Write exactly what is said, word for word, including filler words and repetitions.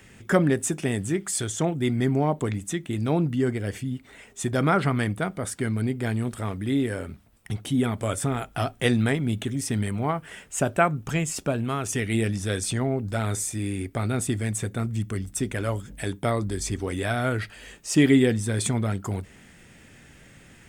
Comme le titre l'indique, ce sont des mémoires politiques et non de biographies. C'est dommage en même temps parce que Monique Gagnon-Tremblay, euh, qui, en passant, a elle-même écrit ses mémoires, s'attarde principalement à ses réalisations dans ses, pendant ses vingt-sept ans de vie politique. Alors, elle parle de ses voyages, ses réalisations dans le contexte.